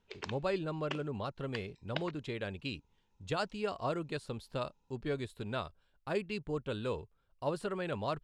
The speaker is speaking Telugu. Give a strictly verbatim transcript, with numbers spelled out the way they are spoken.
మొబైల్ నంబర్లను మాత్రమే నమోదు చేయడానికి జాతీయ ఆరోగ్య సంస్థ ఉపయోగిస్తున్న ఐటీ పోర్టల్లో అవసరమైన మార్పులు